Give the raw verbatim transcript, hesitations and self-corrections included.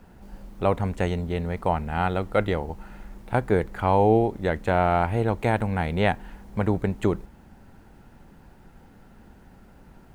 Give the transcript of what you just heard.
เราทำใจเย็นๆไว้ก่อนนะแล้วก็เดี๋ยวถ้าเกิดเขาอยากจะให้เราแก้ตรงไหนเนี่ยมาดูเป็นจุด